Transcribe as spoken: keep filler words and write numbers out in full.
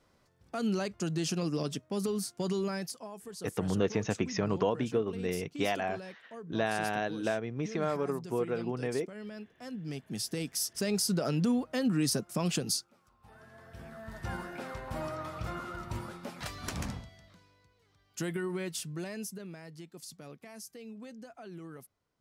Estos mundos de ciencia ficción utópicos donde queda la, la, la mismísima por, por algún E V E C. Trigger Witch blends the magic of spellcasting with the allure of